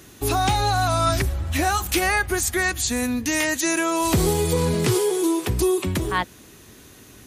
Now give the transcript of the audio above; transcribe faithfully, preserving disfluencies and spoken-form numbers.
Healthcare prescription digital. 핫.